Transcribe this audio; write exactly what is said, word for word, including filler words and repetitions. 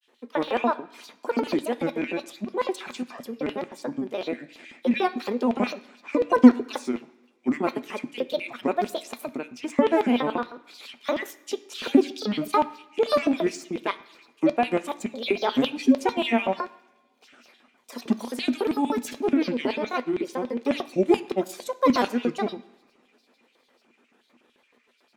그래서 콘텐츠 디자이너들을 정말 자주 가족들을 봤었는데 일단 반동을 한 번도 못 봤어요. 우리만의 가족들끼리 여러 번 있었었는지 설명해요. 하나씩 잘 지키면서 유행하고 있습니다. 돌발 여사친이 여행 신청해요. 저도 거제도로 친구를 여행하고 있었는데 거기 더 수족관 나들었죠.